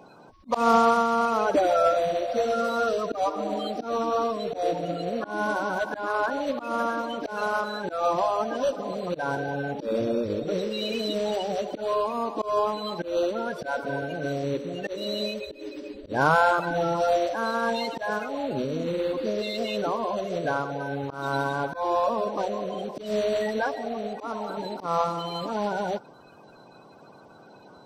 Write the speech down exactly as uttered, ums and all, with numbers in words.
ba đời chư Phật thương tình trái mang cam nọ nước lành từ bi cho con rửa sạch nghiệp đi. Làm người ai chẳng nhiều khi lỗi lầm mà vô minh che lấp tâm thần.